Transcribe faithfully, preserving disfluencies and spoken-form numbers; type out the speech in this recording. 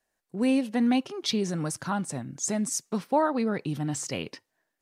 We've been making cheese in Wisconsin since before we were even a state.